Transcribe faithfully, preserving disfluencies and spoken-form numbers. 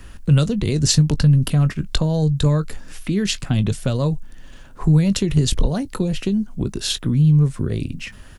Another day, the simpleton encountered a tall, dark, fierce kind of fellow, who answered his polite question with a scream of rage.